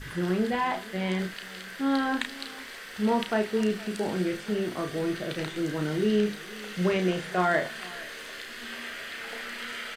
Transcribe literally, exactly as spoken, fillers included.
doing that, then uh, most likely people on your team are going to eventually want to leave when they start